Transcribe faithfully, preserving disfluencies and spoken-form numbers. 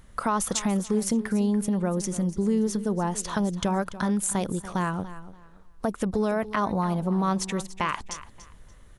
Across the translucent greens and roses and blues of the west hung a dark, unsightly cloud, like the blurred outline of a monstrous bat.